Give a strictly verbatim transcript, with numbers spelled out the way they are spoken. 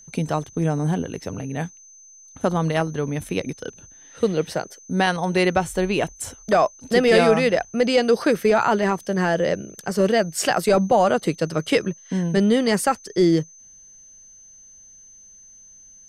Och inte alltid på Grönan heller liksom längre. För att man blir äldre och mer feg typ. hundra procent. Men om det är det bästa du vet. Ja, nej men jag, jag gjorde ju det. Men det är ändå sjukt för jag har aldrig haft den här alltså, rädsla. Alltså jag har bara tyckt att det var kul. Mm. Men nu när jag satt i